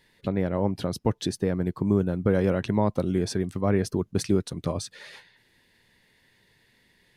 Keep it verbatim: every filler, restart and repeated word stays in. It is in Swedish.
planera om transportsystemen i kommunen, börja göra klimatanalyser inför varje stort beslut som tas.